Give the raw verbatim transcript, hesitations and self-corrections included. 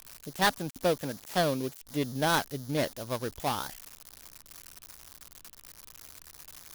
The captain spoke in a tone which did not admit of a reply.